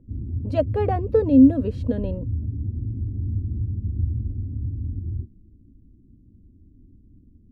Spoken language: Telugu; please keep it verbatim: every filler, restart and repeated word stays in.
జెక్కడంతు నిన్ను విష్ణునిన్